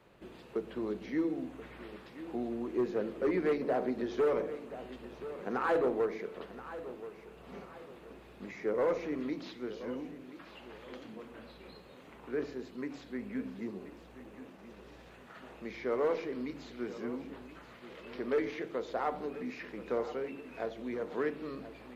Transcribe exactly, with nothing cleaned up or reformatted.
But to a Jew who is an Oivei Avodah Zorah, an idol worshipper, Misharoshi mitzvah zu, this is mitzvah Yud Gimel. Misharoshi mitzvah zu, Kemeshe Kasavnu Bishchitosei, as we have written